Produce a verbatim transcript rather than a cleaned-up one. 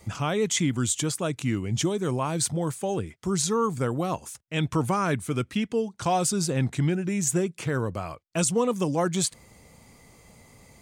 High achievers just like you enjoy their lives more fully, preserve their wealth, and provide for the people, causes, and communities they care about. As one of the largest